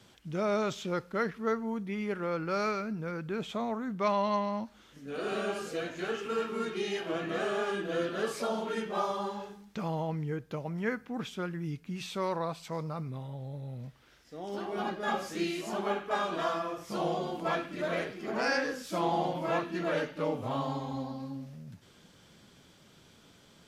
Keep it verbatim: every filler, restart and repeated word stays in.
De ce que je veux vous dire le nœud de son ruban. De ce que je veux vous dire le nœud de son ruban. Tant mieux, tant mieux pour celui qui saura son amant. Son voile par-ci, son voile par-là, son voile qui brette, qui brette, son voile qui brette au vent.